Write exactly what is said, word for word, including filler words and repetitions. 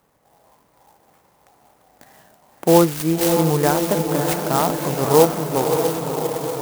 поззи симулятор прыжка в роблокс